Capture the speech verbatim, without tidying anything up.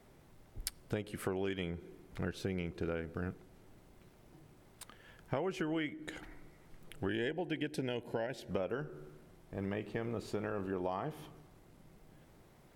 Thank you for leading our singing today, Brent. How was your week? Were you able to get to know Christ better and make him the center of your life?